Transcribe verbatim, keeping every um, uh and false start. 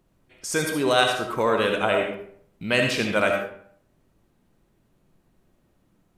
Since we last recorded, I mentioned that I